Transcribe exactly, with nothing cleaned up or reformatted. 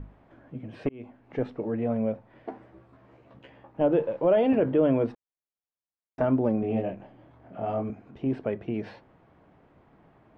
you can see just what we're dealing with. Now, the, what I ended up doing was assembling the unit um, piece by piece.